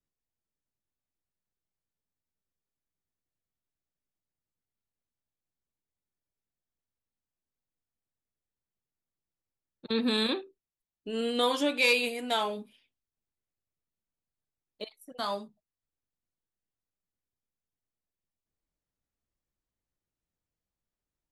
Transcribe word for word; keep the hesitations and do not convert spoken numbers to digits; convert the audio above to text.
Uhum. Não joguei, não. Esse não.